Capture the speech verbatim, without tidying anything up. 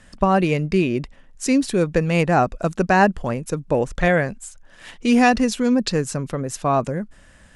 Body, indeed, seems to have been made up of the bad points of both parents. He had his rheumatism from his father,